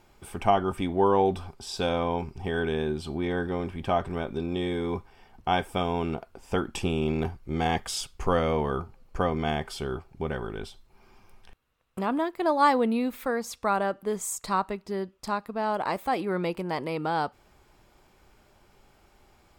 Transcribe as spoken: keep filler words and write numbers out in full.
photography world. So here it is. We are going to be talking about the new iPhone thirteen Max Pro or Pro Max or whatever it is. I'm not going to lie, when you first brought up this topic to talk about, I thought you were making that name up.